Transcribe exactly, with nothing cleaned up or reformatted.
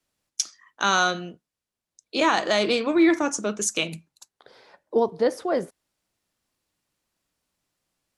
Um, yeah, I mean, what were your thoughts about this game? Well, this was